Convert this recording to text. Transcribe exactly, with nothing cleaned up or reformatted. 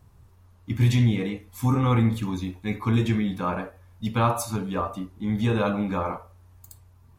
I prigionieri furono rinchiusi nel collegio militare di Palazzo Salviati in via della Lungara.